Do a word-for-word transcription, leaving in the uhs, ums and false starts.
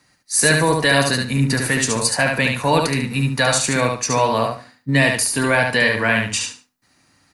Several thousand individuals have been caught in industrial trawler nets throughout their range.